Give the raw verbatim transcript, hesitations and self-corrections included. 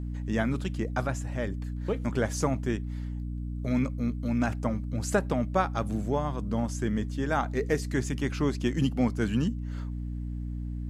Et il y a un autre truc qui est Avas Health, oui. donc la santé. On, on, on attend, on s'attend pas à vous voir dans ces métiers-là. Et est-ce que c'est quelque chose qui est uniquement aux États-Unis ?